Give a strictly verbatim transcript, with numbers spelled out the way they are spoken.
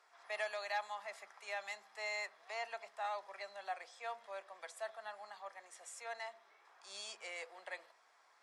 Pero logramos efectivamente ver lo que estaba ocurriendo en la región, poder conversar con algunas organizaciones y eh, un reencuentro